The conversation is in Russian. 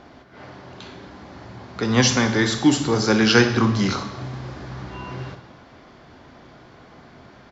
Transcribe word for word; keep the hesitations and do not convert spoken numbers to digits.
Конечно, это искусство залежать других.